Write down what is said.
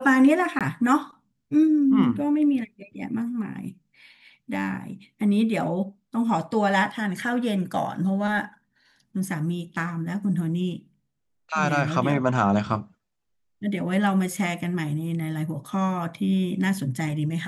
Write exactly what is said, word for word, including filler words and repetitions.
ประมาณนี้แหละค่ะเนาะอืมอืมก็ไม่มีอะไรเยอะแยะมากมายได้อันนี้เดี๋ยวต้องขอตัวละทานข้าวเย็นก่อนเพราะว่าคุณสามีตามแล้วคุณโทนี่ได้ยังไงได้ครับไม่แล้วเดี๋ยวมีปัญหาเลยครับแล้วเดี๋ยวไว้เรามาแชร์กันใหม่ในในรายหัวข้อที่น่าสนใจดีไหมค